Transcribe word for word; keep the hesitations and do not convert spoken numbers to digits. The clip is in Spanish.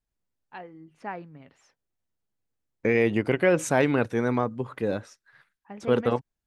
Alzheimer's. Eh, yo creo que Alzheimer tiene más búsquedas. Sobre todo, Alzheimer's.